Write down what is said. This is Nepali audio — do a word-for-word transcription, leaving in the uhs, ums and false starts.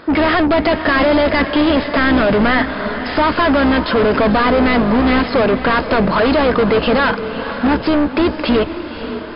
ग्राहकबाट कार्यालयका केही स्थानहरूमा सफा गर्न छोडेको बारेमा गुनासोहरू प्राप्त भइरहेको देखेर म चिन्तित थिएँ।